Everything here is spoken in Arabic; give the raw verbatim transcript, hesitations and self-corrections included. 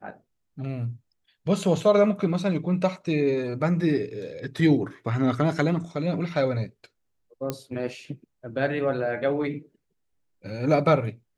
امم بص، هو السؤال ده ممكن مثلا يكون تحت بند الطيور، فاحنا خلينا خلينا خلينا نقول حيوانات. خلاص ماشي. بري ولا جوي؟ آه، لا بري.